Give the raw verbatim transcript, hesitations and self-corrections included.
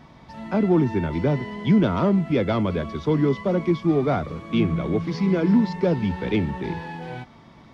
árboles de Navidad y una amplia gama de accesorios para que su hogar, tienda u oficina luzca diferente.